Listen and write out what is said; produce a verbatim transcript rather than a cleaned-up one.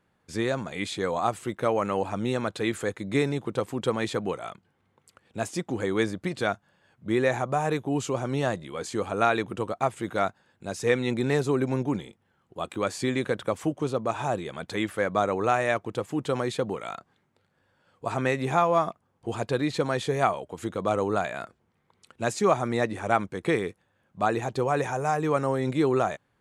zea maisha ya Waafrika wanaohamia mataifa ya kigeni kutafuta maisha bora. Na siku haiwezi pita bila ya habari kuhusu wahamiaji wasio halali kutoka Afrika na sehemu nyinginezo ulimwenguni wakiwasili katika fukwe za bahari ya mataifa ya bara Ulaya kutafuta maisha bora. Wahamiaji hawa huhatarisha maisha yao kufika bara Ulaya. Na sio wahamiaji haramu pekee, bali hata wale halali wanaoingia Ulaya